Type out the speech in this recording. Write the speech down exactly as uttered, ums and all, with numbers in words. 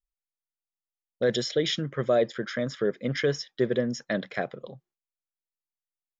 Legislation provides for transfer of interest, dividends, and capital.